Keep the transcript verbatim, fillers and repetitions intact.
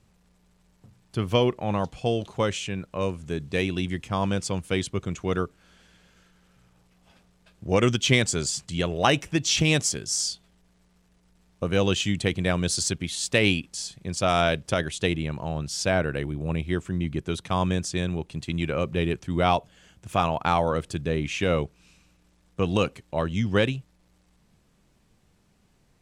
to vote on our poll question of the day. Leave your comments on Facebook and Twitter. What are the chances? Do you like the chances of L S U taking down Mississippi State inside Tiger Stadium on Saturday? We want to hear from you. Get those comments in. We'll continue to update it throughout the final hour of today's show. But look, are you ready?